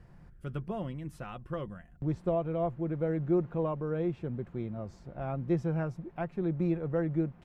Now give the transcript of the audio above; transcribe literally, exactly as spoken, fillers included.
for the Boeing and Saab program. We started off with a very good collaboration between us, and this has actually been a very good